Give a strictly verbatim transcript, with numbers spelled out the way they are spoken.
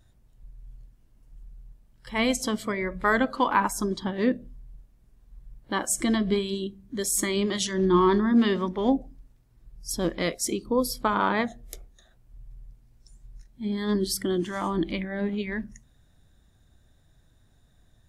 Okay, so for your vertical asymptote, that's going to be the same as your non-removable. So x equals five. And I'm just going to draw an arrow here.